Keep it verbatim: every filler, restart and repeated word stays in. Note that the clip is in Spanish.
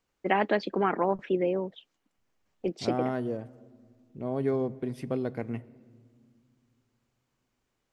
Trato así como arroz, fideos, etcétera. Ah, ya. No, yo principal la carne.